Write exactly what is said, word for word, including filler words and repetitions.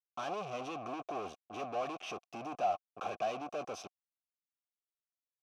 आनी हें जे ग्लुकोज जे बॉडीक शक्ती दिता, घटाय दिता तसलें